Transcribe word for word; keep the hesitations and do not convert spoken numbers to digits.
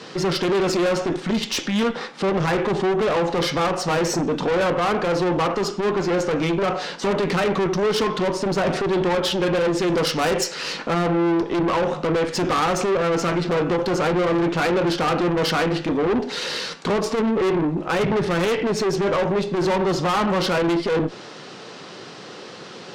An dieser Stelle das erste Pflichtspiel von Heiko Vogel auf der schwarz-weißen Betreuerbank. Also Mattersburg als erster Gegner sollte kein Kulturschock trotzdem sein für den Deutschen, denn er ist ja in der Schweiz, ähm, eben auch beim F C Basel, äh, sage ich mal, doch das eine oder andere kleinere Stadion wahrscheinlich gewohnt. Trotzdem eben eigene Verhältnisse, es wird auch nicht besonders warm wahrscheinlich. Äh,